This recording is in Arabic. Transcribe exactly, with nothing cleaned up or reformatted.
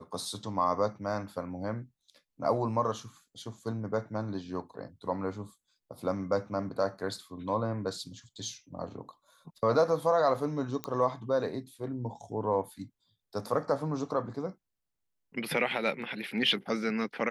قصته مع باتمان. فالمهم انا اول مره اشوف اشوف فيلم باتمان للجوكر، يعني طول عمري اشوف افلام باتمان بتاع كريستوفر نولان بس ما شفتش مع الجوكر. فبدات اتفرج على فيلم الجوكر لوحده بقى، لقيت فيلم خرافي. انت اتفرجت على فيلم الجوكر قبل كده؟ بصراحة لا، ما حلفنيش الحظ ان انا اتفرج